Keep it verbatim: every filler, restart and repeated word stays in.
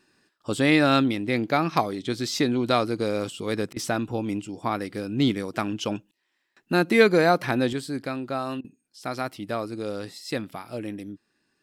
哦，所以呢，缅甸刚好也就是陷入到这个所谓的第三波民主化的一个逆流当中。那第二个要谈的就是刚刚莎莎提到这个宪法二零零